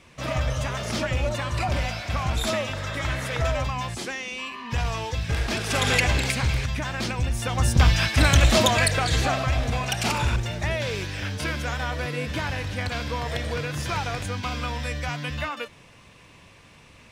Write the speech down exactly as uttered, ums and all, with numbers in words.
Strange, I'm the head called change. Can I say that I'm all sane? No. They told me at the top, kinda lonely, so I stopped. Kinda bored, I thought somebody wanna talk. Hey, turns out I already got a category with a slot out to my lonely got the gun.